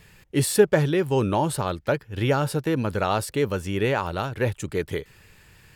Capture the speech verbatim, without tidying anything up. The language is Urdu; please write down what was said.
اس سے پہلے وہ نو سال تک ریاست مدراس کے وزیر اعلیٰ رہ چکے تھے۔